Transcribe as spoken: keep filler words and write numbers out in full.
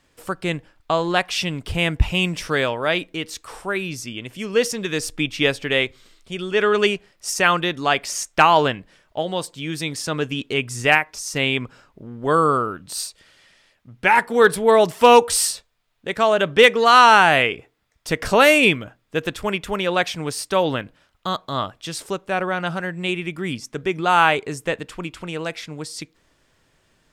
freaking election campaign trail, right? It's crazy. And if you listen to this speech yesterday, he literally sounded like Stalin, almost using some of the exact same words. Backwards world, folks. They call it a big lie to claim that the twenty twenty election was stolen. Uh-uh. Just flip that around one hundred eighty degrees. The big lie is that the twenty twenty election was secure.